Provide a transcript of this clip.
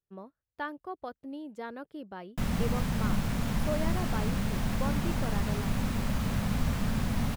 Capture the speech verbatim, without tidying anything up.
ରାମ ତାଙ୍କ ପତ୍ନୀ ଜାନକୀ ବାଈ ଏବଂ ମା' ସୋୟାରା ବାଈଙ୍କୁ ବନ୍ଦୀ କରାଗଲା ।